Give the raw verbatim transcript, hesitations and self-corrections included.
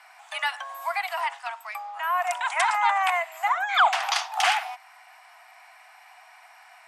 You know, we're gonna go ahead and go to break. Not again! No!